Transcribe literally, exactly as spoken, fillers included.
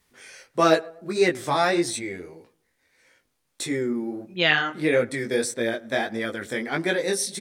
But we advise you to, Yeah. you know, do this, that, that, and the other thing. I'm going to institute